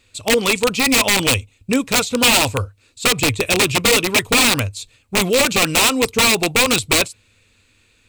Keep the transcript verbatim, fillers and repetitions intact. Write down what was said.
Only Virginia only. New customer offer. Subject to eligibility requirements. Rewards are non-withdrawable bonus bets.